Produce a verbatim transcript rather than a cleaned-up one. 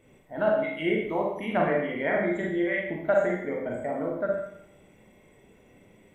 है ना। ये एक दो तीन हमें दिए गए हैं, नीचे दिए गए खुद का सही प्रयोग करके हम लोग उत्तर